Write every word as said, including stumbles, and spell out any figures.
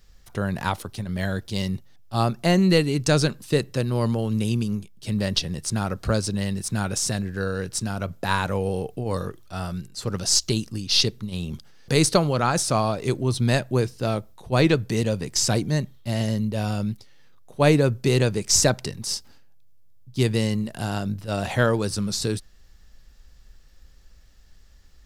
after an African-American, um, and that it doesn't fit the normal naming convention. It's not a president, it's not a senator, it's not a battle or um, sort of a stately ship name. Based on what I saw, it was met with uh, quite a bit of excitement and um, quite a bit of acceptance, given um, the heroism associated